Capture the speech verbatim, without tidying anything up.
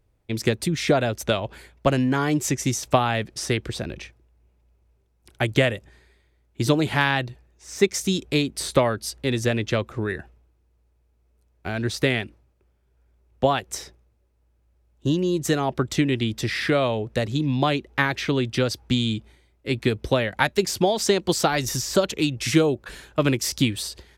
He's got two shutouts, though, but a nine sixty-five save percentage. I get it. He's only had sixty-eight starts in his N H L career. I understand. But he needs an opportunity to show that he might actually just be a good player. I think small sample size is such a joke of an excuse.